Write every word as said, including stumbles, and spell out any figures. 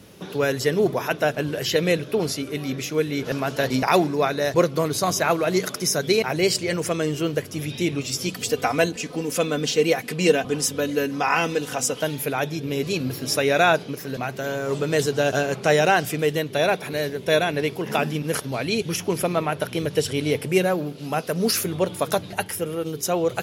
والجنوب وحتى الشمال التونسي اللي باش يولي معناتها يعولوا على برد دون لو سونس يعولوا عليه اقتصاديا. علاش؟ لانه فما زون داكتيفيتي لوجيستيك باش تتعمل، باش يكونوا فما مشاريع كبيره بالنسبه للمعامل خاصه في العديد من الميادين مثل السيارات، مثل معناتها ربما زاد الطيران في ميدان الطيارات. احنا الطيران هذا كل قاعدين نخدموا عليه باش تكون فما معناتها قيمه تشغيليه كبيره، ومعناتها مش في البرد فقط، اكثر نتصور